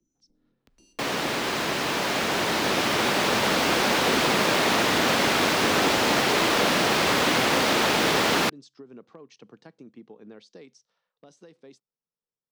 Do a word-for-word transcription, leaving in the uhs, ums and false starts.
Driven approach to protecting people in their states, lest they face